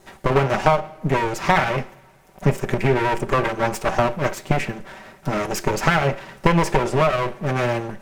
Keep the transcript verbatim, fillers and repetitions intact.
But when the halt goes high, if the computer or if the program wants to halt execution, uh, this goes high, then this goes low, and then